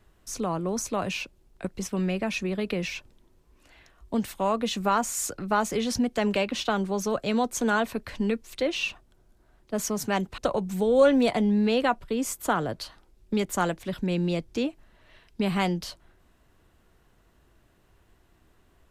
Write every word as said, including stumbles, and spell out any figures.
Loslassen. Loslassen ist etwas, was mega schwierig ist. Und die Frage ist, was, was ist es mit dem Gegenstand, der so emotional verknüpft ist, dass wir es wollen, obwohl wir einen mega Preis zahlen. Wir zahlen vielleicht mehr Miete, wir haben